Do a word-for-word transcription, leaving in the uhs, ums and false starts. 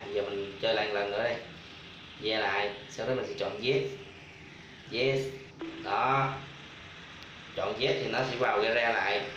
Giờ mình chơi lại một lần nữa đây. Ve lại, sau đó mình sẽ chọn yes. Yes. Đó. Chọn yes thì nó sẽ vào gara lại.